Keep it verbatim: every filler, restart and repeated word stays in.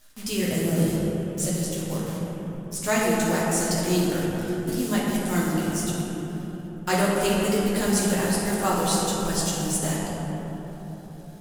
"Dear Emily," said Mister Wharton, striving to accent anger that he might be firm against her, "I don't think that it becomes you to ask your father such a question as that.